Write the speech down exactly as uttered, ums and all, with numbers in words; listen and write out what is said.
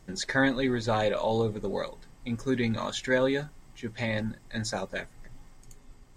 currently reside all over the world, including Australia, Japan and South Africa.